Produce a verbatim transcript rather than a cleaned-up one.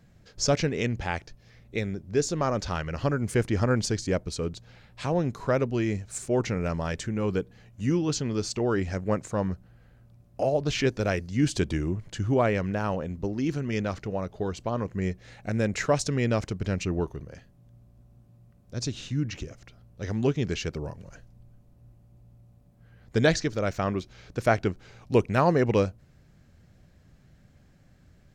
Such an impact in this amount of time, in one hundred fifty, one hundred sixty episodes. How incredibly fortunate am I to know that you listening to this story have went from all the shit that I used to do to who I am now, and believe in me enough to want to correspond with me, and then trust in me enough to potentially work with me. That's a huge gift. Like, I'm looking at this shit the wrong way. The next gift that I found was the fact of, look, now I'm able to